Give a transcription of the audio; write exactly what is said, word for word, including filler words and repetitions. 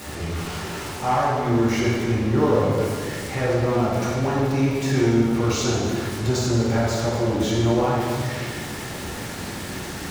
Our viewership in Europe has gone up twenty-two percent just in the past couple of weeks. You know why?